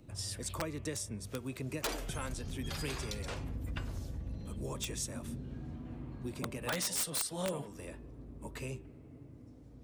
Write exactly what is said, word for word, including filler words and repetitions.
It's quite a distance, but we can get transit through the freight area. But watch yourself. We can get. Why is it so slow there? Okay.